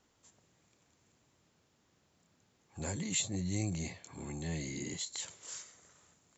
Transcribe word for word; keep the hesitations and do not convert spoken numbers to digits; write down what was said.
наличные деньги у меня есть